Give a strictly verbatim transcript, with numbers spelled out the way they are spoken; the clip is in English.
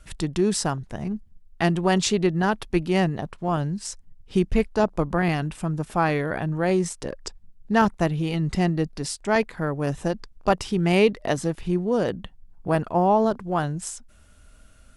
to do something, and when she did not begin at once, he picked up a brand from the fire and raised it. Not that he intended to strike her with it, but he made as if he would, when all at once